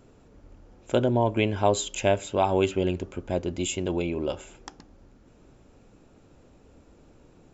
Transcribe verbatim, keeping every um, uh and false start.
Furthermore, greenhouse chefs are always willing to prepare the dish in the way you love.